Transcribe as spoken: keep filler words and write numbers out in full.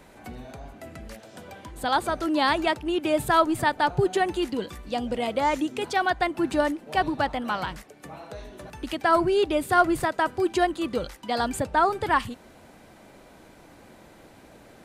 Salah satunya yakni Desa Wisata Pujon Kidul yang berada di Kecamatan Pujon, Kabupaten Malang. Diketahui Desa Wisata Pujon Kidul dalam setahun terakhir